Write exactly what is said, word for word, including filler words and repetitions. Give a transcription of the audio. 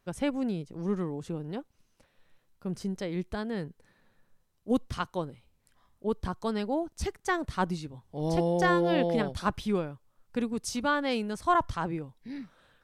그러니까 세 분이 이제 우르르 오시거든요. 그럼 진짜 일단은 옷 다 꺼내. 옷 다 꺼내고 책장 다 뒤집어. 책장을 그냥 다 비워요. 그리고 집안에 있는 서랍 다 비워.